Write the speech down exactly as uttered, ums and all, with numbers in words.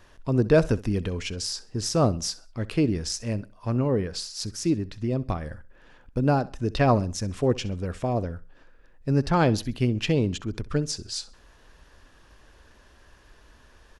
On the death of Theodosius, his sons, Arcadius and Honorius, succeeded to the empire, but not to the talents and fortune of their father, and the times became changed with the princes.